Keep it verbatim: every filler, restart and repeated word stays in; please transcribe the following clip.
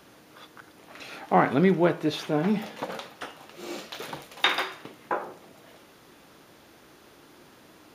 All right, let me wet this thing.